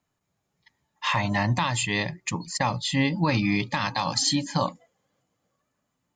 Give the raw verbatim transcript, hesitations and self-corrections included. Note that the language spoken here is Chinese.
海南大学主校区位于大道西侧。